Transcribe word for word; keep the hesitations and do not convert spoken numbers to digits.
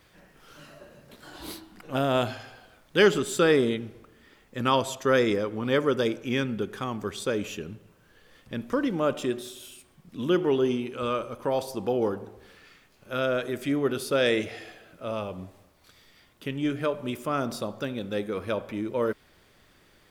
Uh, there's a saying in Australia whenever they end a conversation, and pretty much it's liberally uh, across the board. Uh, if you were to say, um, can you help me find something? And they go help you. Or